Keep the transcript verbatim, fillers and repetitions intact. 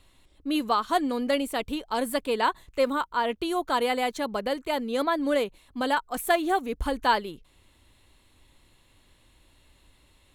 मी वाहन नोंदणीसाठी अर्ज केला तेव्हा आर.टी.ओ. कार्यालयाच्या बदलत्या नियमांमुळे मला असह्य विफलता आली.